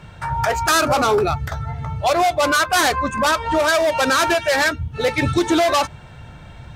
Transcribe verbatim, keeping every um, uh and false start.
Star बनाऊंगा, और वो बनाता है। कुछ बाप जो है वो बना देते हैं, लेकिन कुछ लोग